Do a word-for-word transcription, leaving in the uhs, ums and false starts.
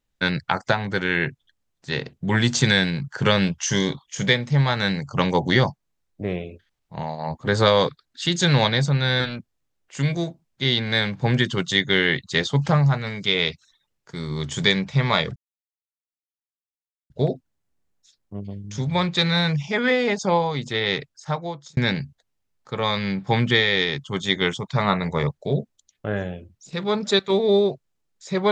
악당들을 이제 물리치는 그런 주, 주된 테마는 그런 거고요. 네. 어, 그래서 시즌 일에서는 중국에 있는 범죄 조직을 이제 소탕하는 게 그 주된 테마였고, 두 음, 번째는 해외에서 이제 사고 치는 그런 범죄 조직을 소탕하는 거였고, 네. 세 번째도, 세